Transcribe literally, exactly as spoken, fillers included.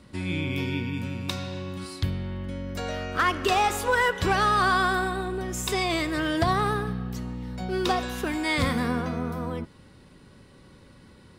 Please. I guess we're promising a lot, but for now